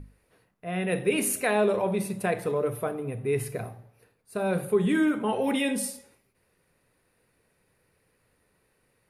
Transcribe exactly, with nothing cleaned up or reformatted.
And at their scale, it obviously takes a lot of funding at their scale. So for you, my audience,